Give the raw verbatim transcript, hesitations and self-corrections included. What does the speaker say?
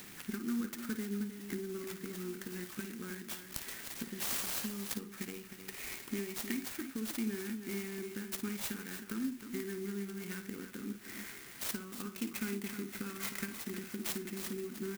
I don't know what to put in in the middle of the island because they're quite large, but they're so, so pretty. Anyways, thanks for posting that, and that's my shot at them, and I'm really, really happy with them. So I'll keep trying different flower cuts in different countries and whatnot.